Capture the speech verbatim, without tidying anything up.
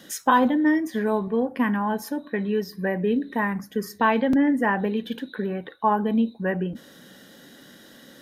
Spider-Man's robo can also produce webbing thanks to Spider-Man's ability to create organic webbing.